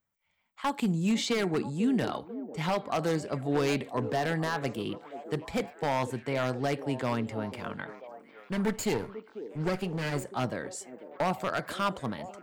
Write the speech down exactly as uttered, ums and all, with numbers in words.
How can you share what you know to help others avoid or better navigate the pitfalls that they are likely going to encounter? Number two, recognize others. Offer a compliment